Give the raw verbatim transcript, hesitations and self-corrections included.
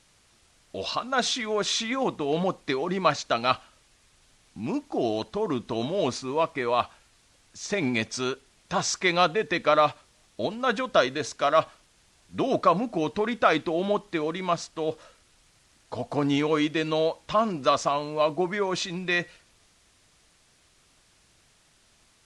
お話をしようと思っておりましたが、婿を取ると申すわけは、先月助けが出てから女所帯ですから、どうか婿を取りたいと思っておりますと、ここにおいでの丹座さんはご病身で、